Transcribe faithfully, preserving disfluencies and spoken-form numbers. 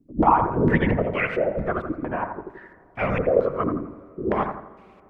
God, bring it to the that was an act. I don't think it was a fun.